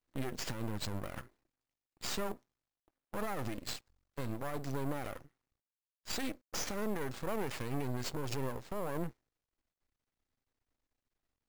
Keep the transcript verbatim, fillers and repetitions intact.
weird standards on there. So, what are these, and why do they matter? See, standard for everything in this most general form